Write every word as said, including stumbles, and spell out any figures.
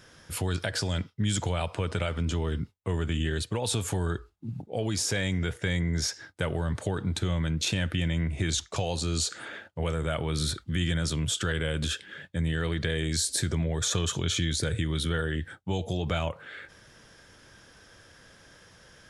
for his excellent musical output that I've enjoyed over the years, but also for always saying the things that were important to him and championing his causes, whether that was veganism, straight edge in the early days to the more social issues that he was very vocal about.